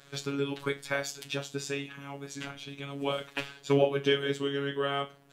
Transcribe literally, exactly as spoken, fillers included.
just a little quick test just to see how this is actually going to work. So what we do is we're going to grab